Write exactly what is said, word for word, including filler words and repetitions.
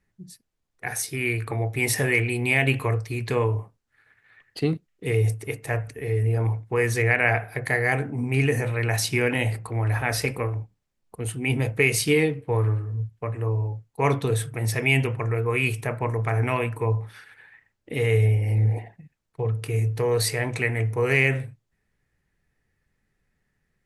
así como piensa de lineal y cortito, Sí, eh, está, eh, digamos, puede llegar a, a cagar miles de relaciones como las hace con, con su misma especie por, por lo corto de su pensamiento, por lo egoísta, por lo paranoico, eh, porque todo se ancla en el poder.